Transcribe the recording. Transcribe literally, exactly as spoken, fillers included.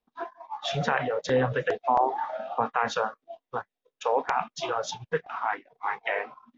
選擇有遮陰的地方，或戴上能阻隔紫外線的太陽眼鏡